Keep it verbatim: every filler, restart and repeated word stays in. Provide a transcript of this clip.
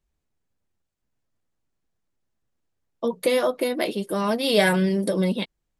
Ok ok, vậy thì có gì um, tụi mình hẹn